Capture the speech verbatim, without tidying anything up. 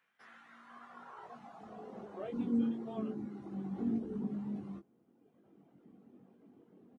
Braking through the corner.